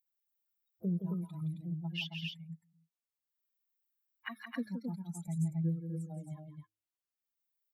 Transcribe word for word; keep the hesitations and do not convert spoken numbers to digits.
oder auf deinen Oberschenkel. Achte darauf, was deine Wirbelsäule herab.